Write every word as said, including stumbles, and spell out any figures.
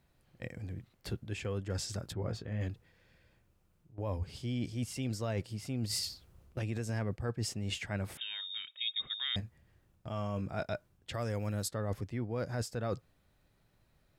and to, the show addresses that to us. And whoa, he he seems like he seems like he doesn't have a purpose, and he's trying to. F- um, I, I, Charlie, I want to start off with you. What has stood out